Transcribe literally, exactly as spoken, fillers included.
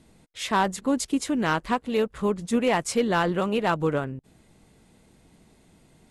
সাজগোজ কিছু না থাকলেও ঠোঁট জুড়ে আছে লাল রঙের আবরণ।